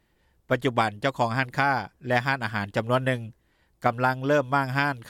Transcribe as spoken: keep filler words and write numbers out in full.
ปัจจุบันเจ้าของห้านค้าและห้านอาหารจำนวนหนึ่งกำลังเริ่มมั่างห้าน